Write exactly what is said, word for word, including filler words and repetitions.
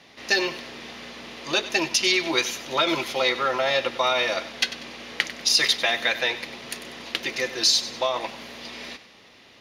Lipton, Lipton tea with lemon flavor, and I had to buy a six pack, I think, to get this bottle.